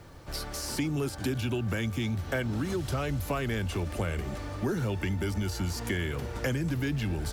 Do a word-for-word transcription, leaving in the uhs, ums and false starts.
Seamless digital banking and real-time financial planning. We're helping businesses scale and individuals